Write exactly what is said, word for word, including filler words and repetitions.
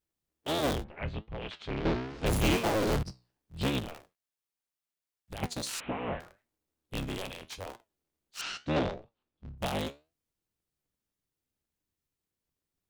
old as opposed to the old Gino. That's a star in the N H L. Still, by